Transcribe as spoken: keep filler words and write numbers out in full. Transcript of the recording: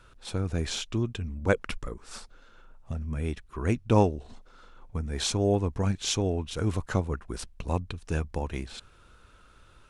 So they stood and wept both, and made great dole when they saw the bright swords overcovered with blood of their bodies.